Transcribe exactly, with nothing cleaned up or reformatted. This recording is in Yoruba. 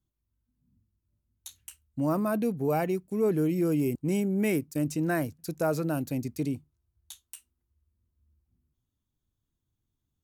Muhammadu Buhari kúrò lórí oyè ní May twenty-nine, two thousand twenty-three.